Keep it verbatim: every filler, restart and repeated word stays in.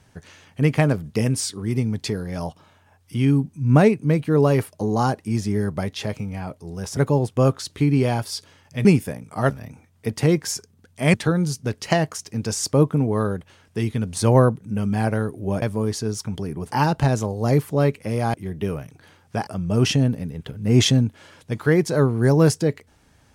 any kind of dense reading material, you might make your life a lot easier by checking out listicles, books, P D Fs, anything, anything. It takes and turns the text into spoken word that you can absorb no matter what voice is complete with. App has a lifelike A I you're doing, that emotion and intonation that creates a realistic